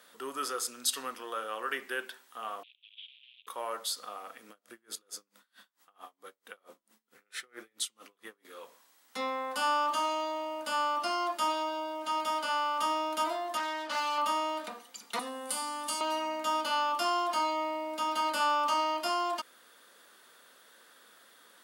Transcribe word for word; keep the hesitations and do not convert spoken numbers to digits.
do this as an instrumental. I already did uh, chords uh, in my previous lesson, uh, but uh, I'll show you the instrumental. Here we go.